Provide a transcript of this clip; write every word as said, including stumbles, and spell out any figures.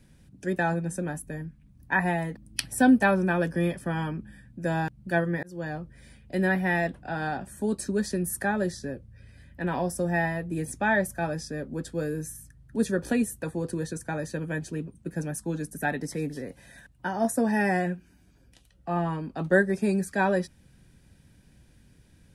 three thousand dollars a semester. I had some thousand dollar grant from the government as well. And then I had a full tuition scholarship. And I also had the Inspire Scholarship, which was which replaced the full tuition scholarship eventually because my school just decided to change it. I also had um, a Burger King scholarship.